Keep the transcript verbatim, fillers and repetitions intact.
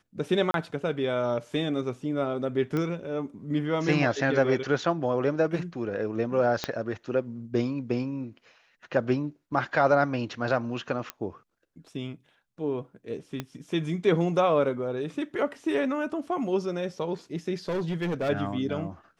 da cinemática, sabe? As cenas, assim, na, na abertura, é, me veio a Sim, memória as cenas aqui da agora. abertura são boas. Eu lembro da abertura. Eu lembro a ce- a abertura bem, bem, fica bem marcada na mente, mas a música não ficou. Sim. Pô, você desenterrou um da hora agora. Esse pior que esse não é tão famoso, né? Só os, esse aí só os de verdade Não, viram. não.